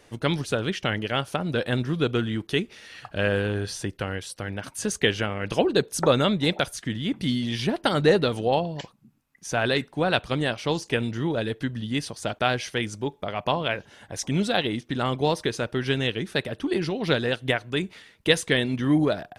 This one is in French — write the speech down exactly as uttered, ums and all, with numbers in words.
Comme vous le savez, je suis un grand fan de Andrew W K. Euh, c'est un, c'est un artiste que j'ai un drôle de petit bonhomme bien particulier. Puis j'attendais de voir ça allait être quoi la première chose qu'Andrew allait publier sur sa page Facebook par rapport à, à ce qui nous arrive, puis l'angoisse que ça peut générer. Fait qu'à tous les jours, j'allais regarder qu'est-ce qu'Andrew